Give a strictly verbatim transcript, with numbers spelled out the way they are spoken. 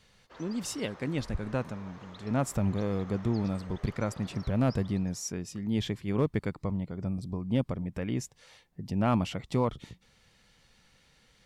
Ну, не все. Конечно, когда там в две тысячи двенадцатом году у нас был прекрасный чемпионат, один из сильнейших в Европе, как по мне, когда у нас был Днепр, Металлист, Динамо, Шахтер.